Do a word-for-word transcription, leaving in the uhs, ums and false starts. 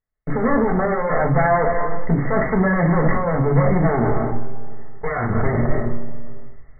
a little bit more about construction management plans and what you do. Yeah, please.